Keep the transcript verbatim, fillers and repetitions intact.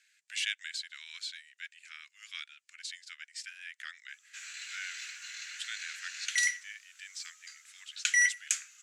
budgetmæssigt, og også i, hvad de har udrettet på det seneste, og hvad de stadig er i gang med. Øh, Rusland er faktisk i, det, i den sammenhæng en forholdsvis lille spiller.